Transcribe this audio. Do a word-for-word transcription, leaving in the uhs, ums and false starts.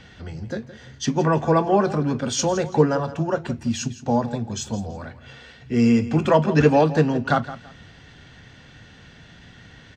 Si comprano con l'amore tra due persone e con la natura che ti supporta in questo amore. E purtroppo delle volte non capita.